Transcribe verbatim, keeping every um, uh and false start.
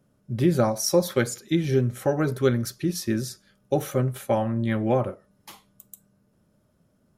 These are Southwest Asian forest-dwelling species often found near water.